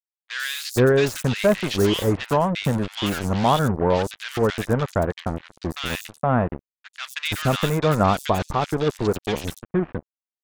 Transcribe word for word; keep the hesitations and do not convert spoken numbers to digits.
There is confessedly a strong tendency in the modern world towards a democratic constitution of society, accompanied or not by popular political institutions.